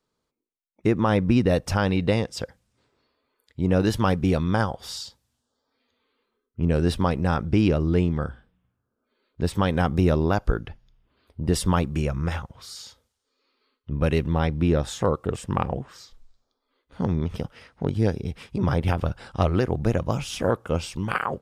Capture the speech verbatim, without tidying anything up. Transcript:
It might be that tiny dancer. You know, this might be a mouse. You know, this might not be a lemur. This might not be a leopard. This might be a mouse. But it might be a circus mouse. Well, yeah, you might have a, a little bit of a circus mouse.